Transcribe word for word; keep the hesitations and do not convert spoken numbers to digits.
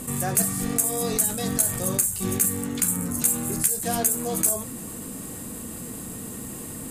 だが相撲をやめた時ぶつかることも